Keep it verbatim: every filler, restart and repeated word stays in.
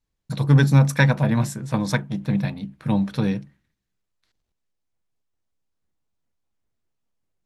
特別な使い方あります？そのさっき言ったみたいに、プロンプトで。